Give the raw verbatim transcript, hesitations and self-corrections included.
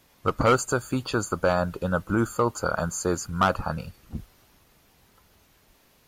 The poster features the band in a blue filter and says Mudhoney.